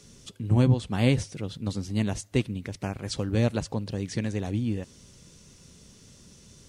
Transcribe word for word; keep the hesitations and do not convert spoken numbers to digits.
nuevos maestros nos enseñan las técnicas para resolver las contradicciones de la vida.